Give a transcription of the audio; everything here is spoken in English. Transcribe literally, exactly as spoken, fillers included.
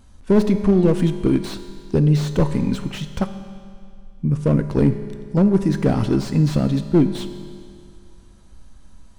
First he pulled off his boots, then his stockings, which he tucked methodically, along with his garters, inside his boots.